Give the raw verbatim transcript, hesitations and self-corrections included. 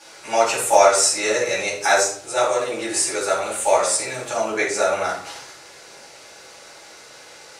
ما که فارسیه، یعنی از زبان انگلیسی به زبان فارسی نمیتونم رو بگذرونم.